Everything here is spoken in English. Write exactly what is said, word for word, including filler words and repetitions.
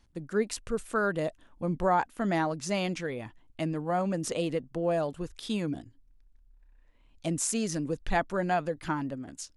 The Greeks preferred it when brought from Alexandria, and the Romans ate it boiled with cumin and seasoned with pepper and other condiments.